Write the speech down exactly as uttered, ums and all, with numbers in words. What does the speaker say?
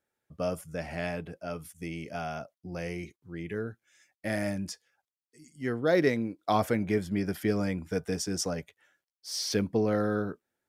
above the head of the uh, lay reader. And your writing often gives me the feeling that this is like simpler